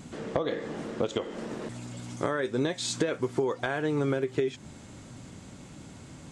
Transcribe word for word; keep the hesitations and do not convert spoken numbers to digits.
Okay, let's go. Alright, the next step before adding the medication